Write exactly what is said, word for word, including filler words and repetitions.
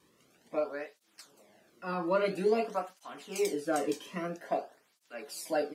But wait. Uh, what I do like about the Ponchi is that it can cut, like, slightly